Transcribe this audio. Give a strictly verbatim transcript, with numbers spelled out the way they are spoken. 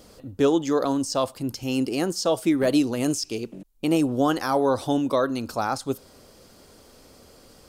Build your own self-contained and selfie-ready landscape in a one-hour home gardening class with